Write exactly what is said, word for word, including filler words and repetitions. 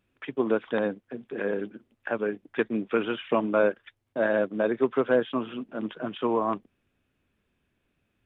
people that uh, uh, have a, getting visits from uh, uh, medical professionals and, and so on.